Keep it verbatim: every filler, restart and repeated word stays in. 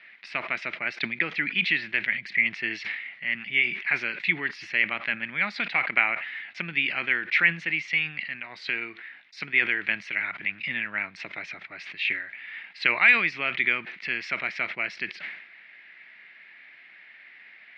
South by Southwest, and we go through each of the different experiences, and he has a few words to say about them. And we also talk about some of the other trends that he's seeing and also some of the other events that are happening in and around South by Southwest this year. So I always love to go to South by Southwest. It's